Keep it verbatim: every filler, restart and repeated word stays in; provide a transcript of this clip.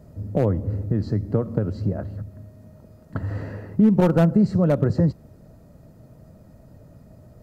hoy, el sector terciario. Importantísimo la presencia